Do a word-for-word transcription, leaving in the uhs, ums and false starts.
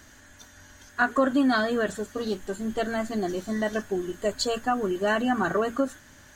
Ha coordinado diversos proyectos internacionales en la República Checa, Bulgaria, Marruecos.